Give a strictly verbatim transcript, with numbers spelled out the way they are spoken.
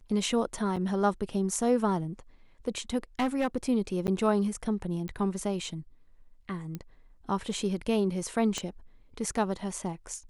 In a short time her love became so violent that she took every opportunity of enjoying his company and conversation, and, after she had gained his friendship, discovered her sex.